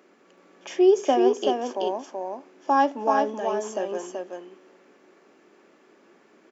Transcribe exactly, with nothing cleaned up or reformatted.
three seven eight four, five one nine seven.